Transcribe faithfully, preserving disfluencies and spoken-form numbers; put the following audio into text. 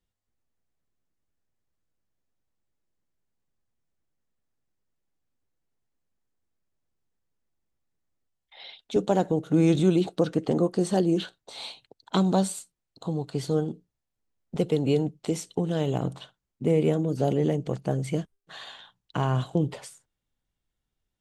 Yo para concluir, Julie, porque tengo que salir, ambas como que son dependientes una de la otra. Deberíamos darle la importancia a juntas.